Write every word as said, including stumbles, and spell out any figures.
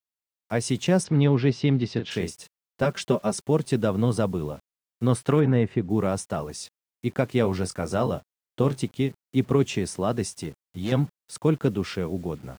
А сейчас мне уже семьдесят шесть, так что о спорте давно забыла. Но стройная фигура осталась. И, как я уже сказала, тортики и прочие сладости ем сколько душе угодно.